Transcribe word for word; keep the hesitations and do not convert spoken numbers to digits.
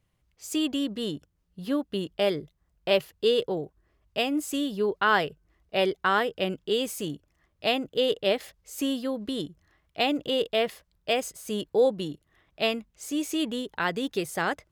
C D B, U P L, F A O, N C you I, L I N A C, N A F C you B, N A F S C O B, N C C D आदि के साथ